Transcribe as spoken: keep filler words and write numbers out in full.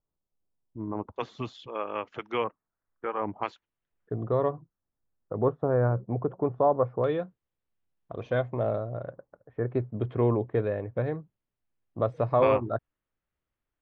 أنا متخصص آه، في تجارة تجارة محاسبة. في تجارة. بص، هي هت- ممكن تكون صعبة شوية علشان احنا شركة بترول وكده، يعني فاهم. بس اه، هحاول